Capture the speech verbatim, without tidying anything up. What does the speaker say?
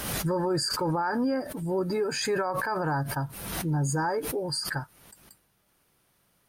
V vojskovanje vodijo široka vrata, nazaj ozka.